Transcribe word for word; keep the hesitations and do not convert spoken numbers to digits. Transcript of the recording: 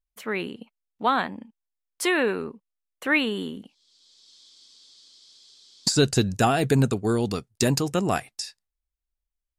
three. One, two, three. So to dive into the world of dental delight.